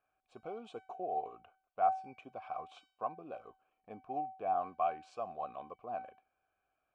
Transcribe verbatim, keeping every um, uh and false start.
Suppose a cord fastened to the house from below and pulled down by someone on the planet.